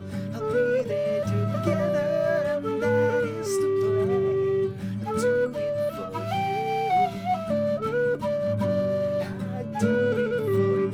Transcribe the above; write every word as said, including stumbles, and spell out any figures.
I'll be there together, and that is the plan. I'll do it for you. I do it.